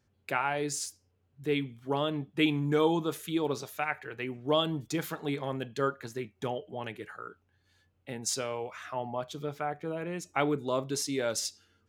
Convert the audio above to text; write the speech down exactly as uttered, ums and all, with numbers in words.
guys, they run, they know the field is a factor. They run differently on the dirt because they don't want to get hurt. And so how much of a factor that is, I would love to see us